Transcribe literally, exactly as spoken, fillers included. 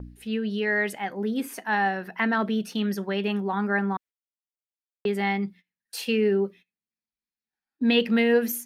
few years at least of M L B teams waiting longer and longer season to make moves